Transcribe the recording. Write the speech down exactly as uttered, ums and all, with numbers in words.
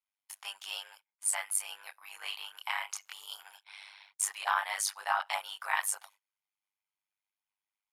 thinking, sensing, relating, and being. To be honest, without any grasp.